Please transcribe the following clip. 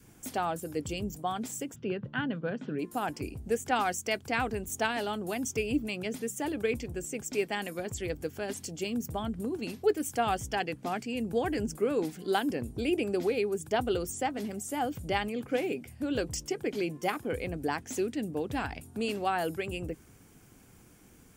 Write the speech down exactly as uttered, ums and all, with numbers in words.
Stars at the James Bond sixtieth anniversary party. The stars stepped out in style on Wednesday evening as they celebrated the sixtieth anniversary of the first James Bond movie with a star-studded party in Warden's Grove, London. Leading the way was double oh seven himself, Daniel Craig, who looked typically dapper in a black suit and bow tie. Meanwhile, bringing the